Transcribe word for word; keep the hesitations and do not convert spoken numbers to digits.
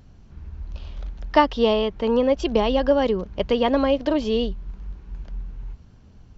как я это не на тебя я говорю это я на моих друзей